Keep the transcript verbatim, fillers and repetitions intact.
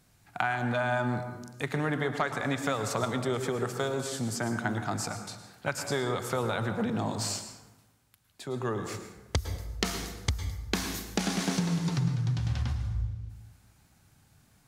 And um, it can really be applied to any fill. So let me do a few other fills using the same kind of concept. Let's do a fill that everybody knows, to a groove.